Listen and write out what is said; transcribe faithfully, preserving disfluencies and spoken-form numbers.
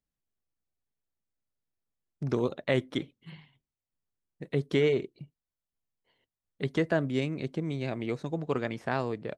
Do- es que, es que, es que también, es que mis amigos son como que organizados ya.